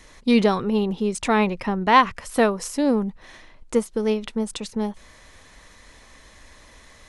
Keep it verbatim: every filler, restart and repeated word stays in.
"You don't mean he's trying to come back so soon?" disbelieved Mister Smith.